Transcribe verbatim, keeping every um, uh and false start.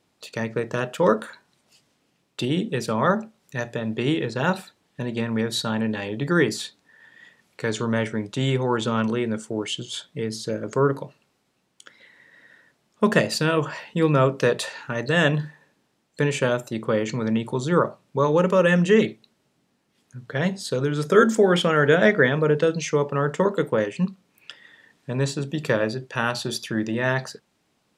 To calculate that torque, D is R, F N B is F, and again we have sine of ninety degrees. Because we're measuring D horizontally and the force is, is uh, vertical. Okay, so you'll note that I then finish off the equation with an equal zero. Well, what about mg? Okay, so there's a third force on our diagram, but it doesn't show up in our torque equation. And this is because it passes through the axis.